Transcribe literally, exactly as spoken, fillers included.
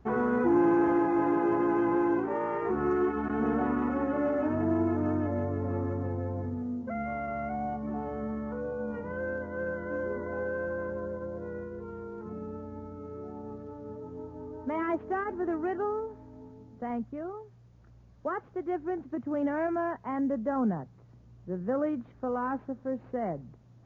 May I start with a riddle? Thank you. What's the difference between Irma and a donut? The village philosopher said.